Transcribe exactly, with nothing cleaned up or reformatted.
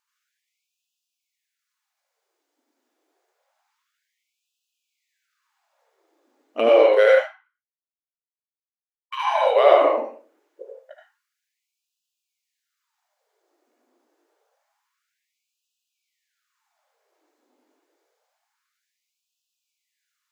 Oh, okay. Oh, wow.